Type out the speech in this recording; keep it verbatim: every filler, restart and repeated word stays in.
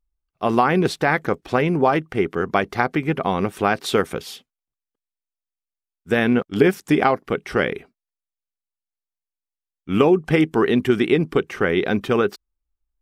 Align a stack of plain white paper by tapping it on a flat surface. Then lift the output tray. Load paper into the input tray until it's